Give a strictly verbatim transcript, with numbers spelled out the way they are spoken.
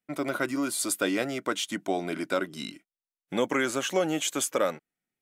находилась в состоянии почти полной летаргии. Но произошло нечто странное.